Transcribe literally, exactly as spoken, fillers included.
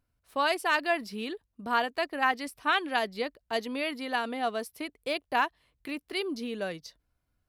फॉयसागर झील भारतक राजस्थान राज्यक अजमेर जिलामे अवस्थित एकटा कृत्रिम झील अछि।